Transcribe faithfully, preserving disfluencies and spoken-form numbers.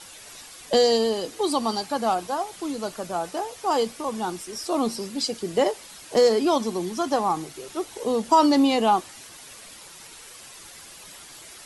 Eee, bu zamana kadar da, bu yıla kadar da gayet problemsiz, sorunsuz bir şekilde eee, yolculuğumuza devam ediyorduk. Eee, pandemiye rağmen